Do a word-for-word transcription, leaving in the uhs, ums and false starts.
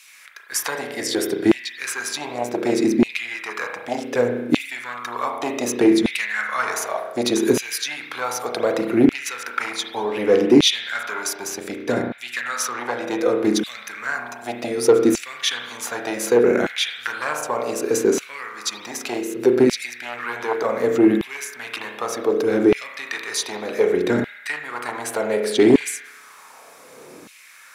Static is just a page. S S G means the page is being created at the build time. If we want to update this page, we can have I S R, which is S S G plus automatic repeats of the page or revalidation after a specific time. We can also revalidate our page on demand with the use of this function inside a server action. The last one is S S R, which in this case, the page is being rendered on every request, making it possible to have a updated H T M L every time. Tell me what I missed on Next.js.